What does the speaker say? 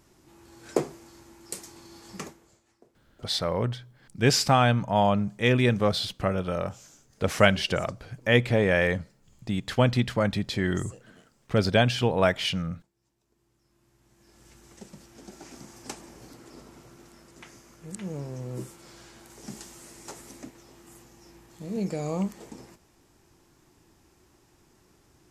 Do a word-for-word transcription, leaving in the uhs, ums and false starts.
Episode. This time on Alien versus. Predator, the French dub, aka the twenty twenty-two presidential election. Ooh. There you go.